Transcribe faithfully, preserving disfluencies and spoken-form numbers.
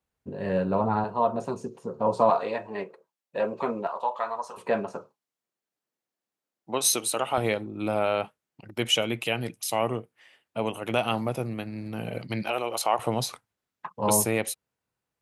آآ لو أنا هاقعد مثلًا ست أو سبع أيام هناك، آآ ممكن أتوقع إن أنا أصرف كام مثلًا؟ بُص بصراحة هي ال ما اكدبش عليك يعني الأسعار أو الغردقة عامةً من من أغلى الأسعار في مصر، بس آه. هي بص